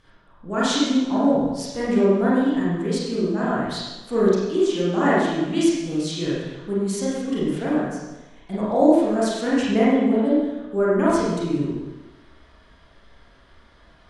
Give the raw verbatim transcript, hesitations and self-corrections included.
Why should you all spend your money and risk your lives? For it is your lives you risk, messieurs, when you set foot in France, and all for us French men and women who are nothing to you.